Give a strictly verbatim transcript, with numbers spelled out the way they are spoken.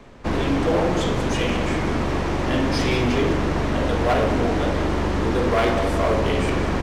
The importance of change and changing at the right moment with the right foundation.